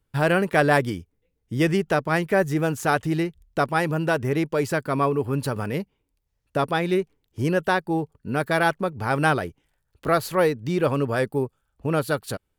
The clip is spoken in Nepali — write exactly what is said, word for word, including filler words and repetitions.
उदाहरणका लागि, यदि तपाईँका जीवनसाथीले तपाईँभन्दा धेरै पैसा कमाउनुहुन्छ भने, तपाईँले हीनताको नकारात्मक भावनालाई प्रश्रय दिइरहनुभएको हुन सक्छ।